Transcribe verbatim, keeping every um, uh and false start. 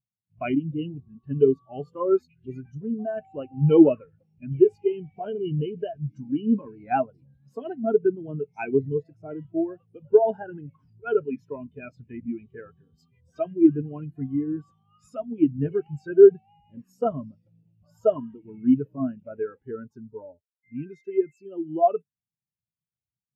fighting game with Nintendo's All-Stars was a dream match like no other, and this game finally made that dream a reality. Sonic might have been the one that I was most excited for, but Brawl had an incredibly strong cast of debuting characters. Some we had been wanting for years, some we had never considered, and some, some that were redefined by their appearance in Brawl. The industry had seen a lot of